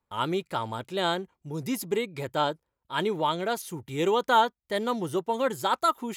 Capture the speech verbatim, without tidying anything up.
आमी कामांतल्यान मदींच ब्रेक घेतात आनी वांगडा सुटयेर वतात तेन्ना म्हजो पंगड जाता खूश.